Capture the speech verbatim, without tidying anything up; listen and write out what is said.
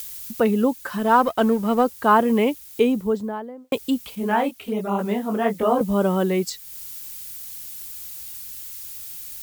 पहिलुक खराब अनुभवक कारणे एहि भोजनालयमे ई खेनाइ खयबामे हमरा डर भऽ रहल अछि।